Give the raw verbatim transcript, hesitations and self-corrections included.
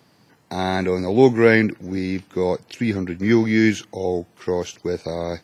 And on the low ground we've got three hundred muleyus all crossed with a